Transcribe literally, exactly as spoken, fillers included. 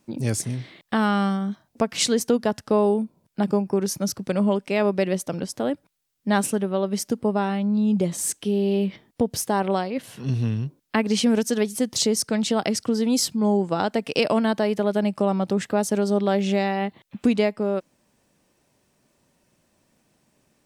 Jasně. A pak šli s tou Katkou na konkurs na skupinu Holky a obě dvě se tam dostali. Následovalo vystupování desky Popstar Life. Mm-hmm. A když jim v roce dva tisíce tři skončila exkluzivní smlouva, tak i ona, tady tato Nikola Matoušková, se rozhodla, že půjde jako